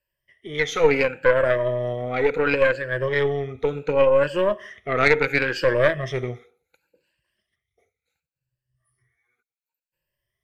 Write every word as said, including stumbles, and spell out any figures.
Y eso bien, pero ahora como haya problemas y me toque un tonto o algo de eso, la verdad que prefiero ir solo, ¿eh? No sé tú.